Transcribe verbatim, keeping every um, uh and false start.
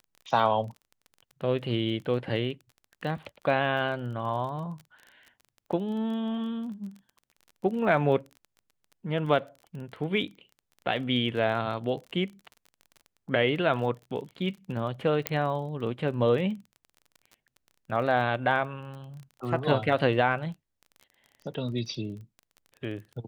Sao không? Tôi thì tôi thấy Kafka nó cũng cũng là một nhân vật thú vị, tại vì là bộ kit đấy là một bộ kit nó chơi theo lối chơi mới ấy. Nó là đam Ừ, sát đúng thương rồi. theo thời gian ấy. Sát thương duy trì. Ừ. Ừ,